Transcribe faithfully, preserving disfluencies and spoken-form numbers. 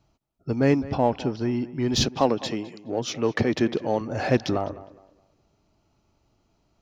The main part of the municipality was located on a headland.